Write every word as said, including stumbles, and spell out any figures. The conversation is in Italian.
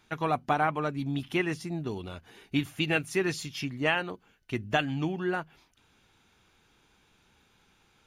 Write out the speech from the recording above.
con la parabola di Michele Sindona, il finanziere siciliano che dal nulla